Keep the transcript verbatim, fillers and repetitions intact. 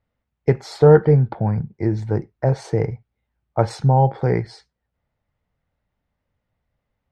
Its starting point is the Essay, a small place.